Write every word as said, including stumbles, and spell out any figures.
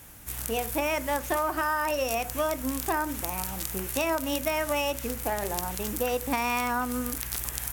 He said so high it wouldn't come down to tell me the way to Far Landing Gate Town.